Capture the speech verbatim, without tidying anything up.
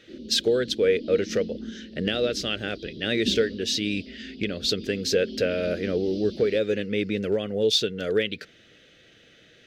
score its way out of trouble. And now that's not happening. Now you're starting to see, you know, some things that, uh, you know, were quite evident maybe in the Ron Wilson, uh, Randy